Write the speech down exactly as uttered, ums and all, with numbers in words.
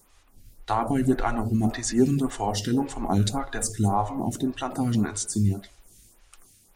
Dabei wird eine romantisierende Vorstellung vom Alltag der Sklaven auf den Plantagen inszeniert.